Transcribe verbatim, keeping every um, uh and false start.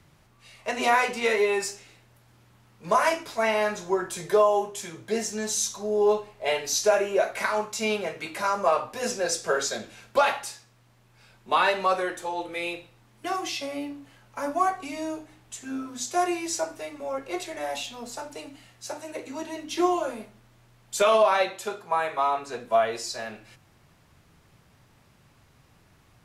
And the idea is, my plans were to go to business school and study accounting and become a business person. But my mother told me, no, Shane, I want you to study something more international, something, something that you would enjoy. So I took my mom's advice and